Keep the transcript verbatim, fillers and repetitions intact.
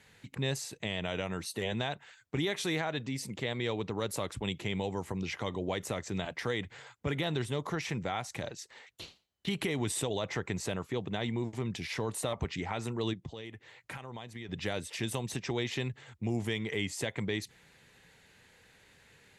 weakness, and I'd understand that. But he actually had a decent cameo with the Red Sox when he came over from the Chicago White Sox in that trade. But again, there's no Christian Vasquez. Kike was so electric in center field, but now you move him to shortstop, which he hasn't really played. Kind of reminds me of the Jazz Chisholm situation, moving a second base